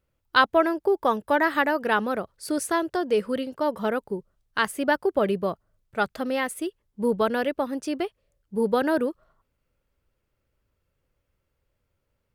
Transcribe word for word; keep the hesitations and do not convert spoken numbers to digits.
ଆପଣଙ୍କୁ କଙ୍କଡ଼ାହାଡ଼ ଗ୍ରାମର ସୁଶାନ୍ତ ଦେହୁରୀଙ୍କ ଘରକୁ ଆସିବାକୁ ପଡ଼ିବ, ପ୍ରଥମେ ଆସି ଭୁବନରେ ପହଞ୍ଚିବେ, ଭୁବନରୁ